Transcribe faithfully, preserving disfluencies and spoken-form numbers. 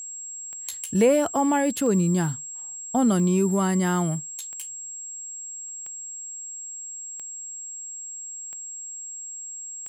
Lee ọmarịcha onyinye a, ọ nọ n'ihu anyanwụ.